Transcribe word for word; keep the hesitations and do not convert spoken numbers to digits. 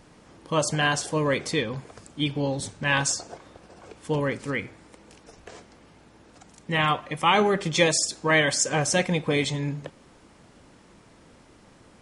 plus mass flow rate two equals mass flow rate three. Now, if I were to just write our uh, second equation